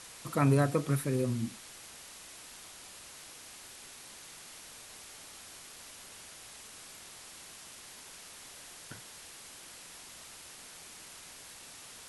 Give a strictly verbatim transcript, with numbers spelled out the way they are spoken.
Los candidatos preferidos míos.